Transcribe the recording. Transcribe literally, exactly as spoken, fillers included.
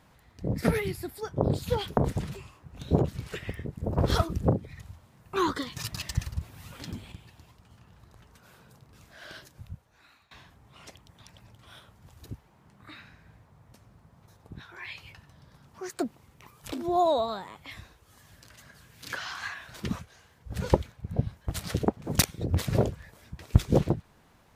Sorry, it's a flip. Stop. Oh. Okay. Alright. Where's the ball at?